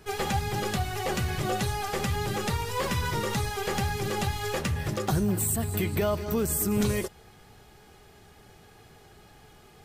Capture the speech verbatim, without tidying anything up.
अंसक गप सुन